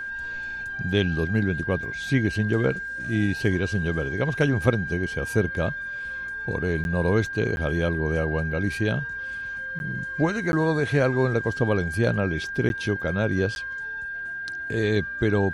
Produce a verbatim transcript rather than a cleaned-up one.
del dos mil veinticuatro. Sigue sin llover y seguirá sin llover. Digamos que hay un frente que se acerca por el noroeste, dejaría algo de agua en Galicia. Puede que luego deje algo en la costa valenciana, el Estrecho, Canarias, eh, pero